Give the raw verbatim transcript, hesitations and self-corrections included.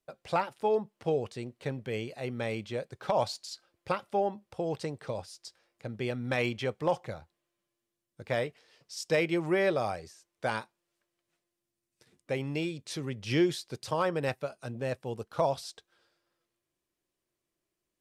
platform porting can be a major, the costs, platform porting costs can be a major blocker. Okay, Stadia realize that they need to reduce the time and effort and therefore the cost